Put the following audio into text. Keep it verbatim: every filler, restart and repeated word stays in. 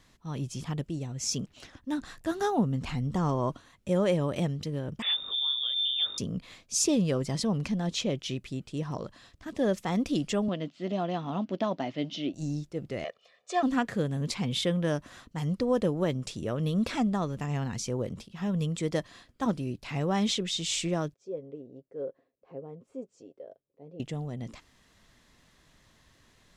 哦，以及它的必要性。那刚刚我们谈到哦 L L M 这个现有，假设我们看到 Chat G P T 好了，它的繁体中文的资料量好像不到百分之一，对不对？这样它可能产生了蛮多的问题哦。您看到的大概有哪些问题？还有您觉得到底台湾是不是需要建立一个台湾自己的繁体中文的